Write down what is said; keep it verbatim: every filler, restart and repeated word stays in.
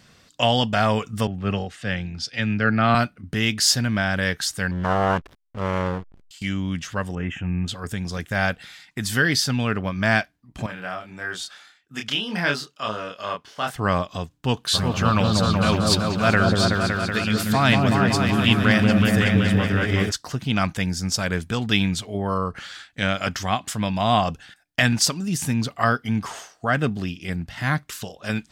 all about the little things, and they're not big cinematics. They're not uh, huge revelations or things like that. It's very similar to what Matt pointed out, and there's the game has a, a plethora of books and journals and notes and letters that you find, whether it's reading random things, whether it's clicking on things inside of buildings or uh, a drop from a mob. And some of these things are incredibly impactful. And